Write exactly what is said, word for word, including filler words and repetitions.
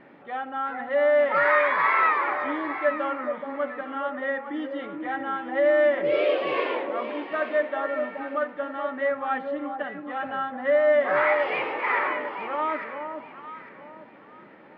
क्या नाम है? चीन के दारुल हुकूमत का नाम है बीजिंग। क्या नाम है? अमेरिका के दारुल हुकूमत का नाम है वाशिंगटन। क्या नाम है? फ्रांस